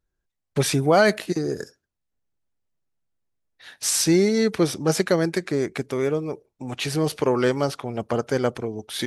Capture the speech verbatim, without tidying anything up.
Pues igual que sí, pues básicamente que, que tuvieron muchísimos problemas con la parte de la producción.